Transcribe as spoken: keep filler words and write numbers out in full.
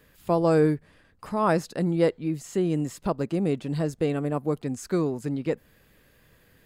follow Christ, and yet you see in this public image, and has been, I mean, I've worked in schools, and you get